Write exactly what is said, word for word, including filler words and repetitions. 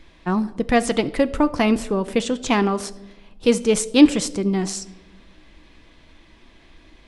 Now, the president could proclaim through official channels his disinterestedness